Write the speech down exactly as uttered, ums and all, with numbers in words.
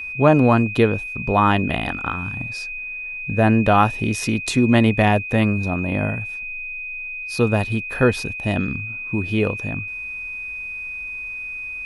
When one giveth the blind man eyes, then doth he see too many bad things on the earth, so that he curseth him who healed him.